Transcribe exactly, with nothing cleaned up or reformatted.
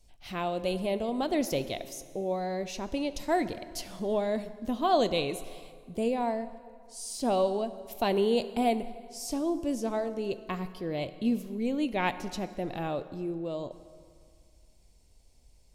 how they handle Mother's Day gifts or shopping at Target or the holidays. They are so funny and so bizarrely accurate. You've really got to check them out. You will